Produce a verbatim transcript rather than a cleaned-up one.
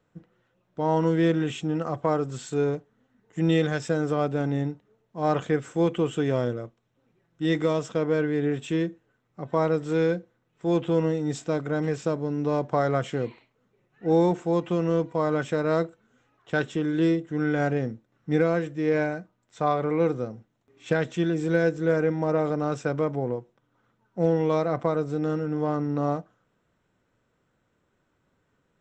Banu verilişinin aparıcısı Günel Həsənzadənin arxiv fotosu yayılıb. Biqaz xəbər verir ki, aparıcı fotonu Instagram hesabında paylaşıb. O fotonu paylaşaraq Kəkilli günlərim Miraj deyə çağrılırdı. Şəkil izləyicilərin marağına səbəb olub. Onlar aparıcının ünvanına